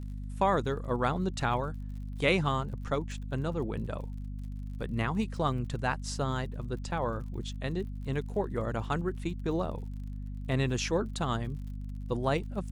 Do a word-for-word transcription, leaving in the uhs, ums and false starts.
Farther around the tower, Gahan approached another window, but now he clung to that side of the tower which ended in a courtyard a hundred feet below, and in a short time the light of